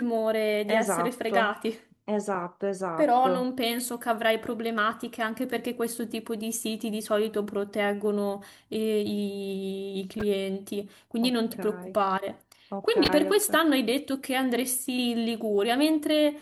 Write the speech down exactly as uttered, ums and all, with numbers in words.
timore di essere Esatto, fregati. esatto, Però esatto. non penso che avrai problematiche, anche perché questo tipo di siti di solito proteggono eh, i, i clienti, quindi non Ok, ti preoccupare. ok, Quindi per ok. quest'anno hai detto che andresti in Liguria, mentre